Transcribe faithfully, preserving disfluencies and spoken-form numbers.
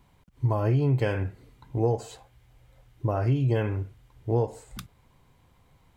Mohegan Wolf, Mohegan Wolf.